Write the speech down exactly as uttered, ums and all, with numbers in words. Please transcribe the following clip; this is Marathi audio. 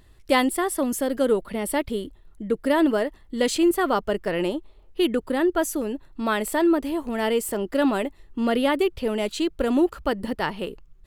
त्यांचा संसर्ग रोखण्यासाठी डुकरांवर लशींचा वापर करणे ही डुकरांपासून माणसांमध्ये होणारे संक्रमण मर्यादित ठेवण्याची प्रमुख पद्धत आहे.